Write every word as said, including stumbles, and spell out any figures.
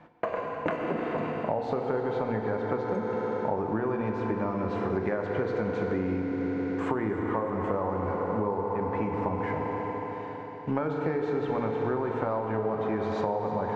Also focus on your gas piston. All that really needs to be done is for the gas piston to be free of carbon fouling that will impede function. In most cases, when it's really fouled, you'll want to use a solvent like